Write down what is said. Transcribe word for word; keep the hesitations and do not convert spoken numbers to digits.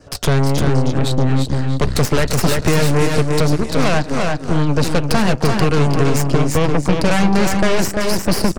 podczas lekcji, śpiewu, podczas w ogóle doświadczenia kultury indyjskiej, bo kultura indyjska jest w sposób